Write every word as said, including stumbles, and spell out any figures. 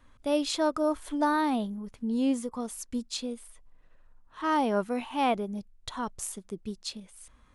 They shall go flying with musical speeches, high overhead in the tops of the beeches.